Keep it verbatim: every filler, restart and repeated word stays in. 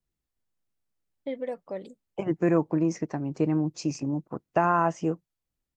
El brócoli. El brócoli es que también tiene muchísimo potasio.